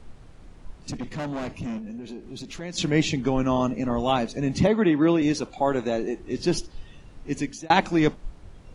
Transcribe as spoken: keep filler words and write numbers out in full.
to become like Him. And there's a, there's a transformation going on in our lives. And integrity really is a part of that. It, it's just, it's exactly a